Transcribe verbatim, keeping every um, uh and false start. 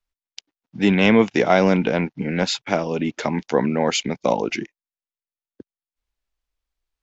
The name of the island and municipality come from Norse mythology.